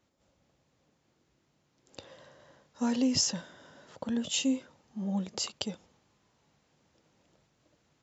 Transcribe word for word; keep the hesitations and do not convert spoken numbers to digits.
алиса включи мультики